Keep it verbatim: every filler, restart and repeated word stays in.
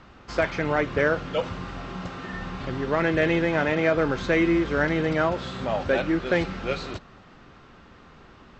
section right there? Nope. Have you run into anything on any other Mercedes or anything else no, that, that you this, think? This is